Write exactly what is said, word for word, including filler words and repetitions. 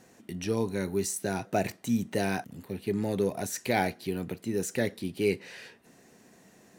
gioca questa partita in qualche modo a scacchi, una partita a scacchi che